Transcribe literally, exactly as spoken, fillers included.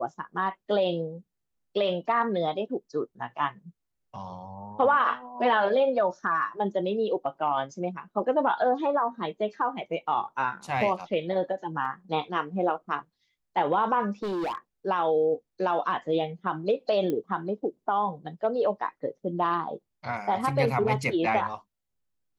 ว่าสามารถเกร็งเกร็งกล้ามเนื้อได้ถูกจุดละกันอ๋อเพราะว่าเวลาเราเล่นโยคะมันจะไม่มีอุปกรณ์ใช่ไหมคะเขาก็จะบอกเออให้เราหายใจเข้าหายใจออกอ่าพวกเทรนเนอร์ก็จะมาแนะนำให้เราทำแต่ว่าบางทีอ่ะเราเราอาจจะยังทำไม่เป็นหรือทำไม่ถูกต้องมันก็มีโอกาสเกิดขึ้นได้แต่ถ้าเป็นพิลาทิสอะ